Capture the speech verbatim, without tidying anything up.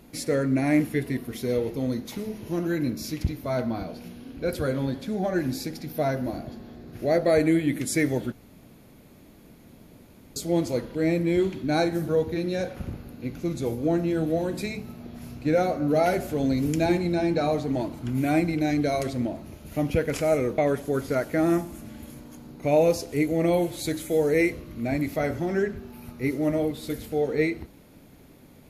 Star nine fifty for sale with only two hundred sixty-five miles. That's right, only two hundred sixty-five miles. Why buy new? You could save over. This one's like brand new, not even broke in yet. Includes a one-year warranty. Get out and ride for only ninety-nine dollars a month. ninety-nine dollars a month. Come check us out at power sports dot com. Call us eight one zero, six four eight, nine five zero zero, eight one zero, six four eight